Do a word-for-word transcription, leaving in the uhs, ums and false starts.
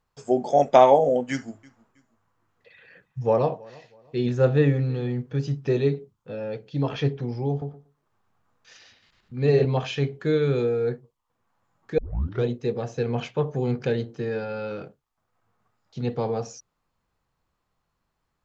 vos grands-parents ont du goût. Voilà. Et ils avaient une, une petite télé euh, qui marchait toujours, mais elle marchait que, euh, que à qualité basse. Elle marche pas pour une qualité euh, qui n'est pas basse.